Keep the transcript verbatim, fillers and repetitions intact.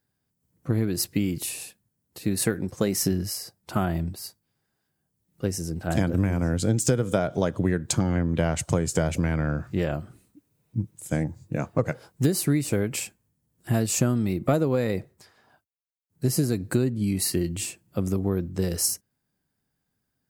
prohibit speech to certain places, times, places and times. And manners. Instead of that like weird time dash place dash manner yeah. thing. Yeah. Okay. This research has shown me, by the way, this is a good usage of the word this.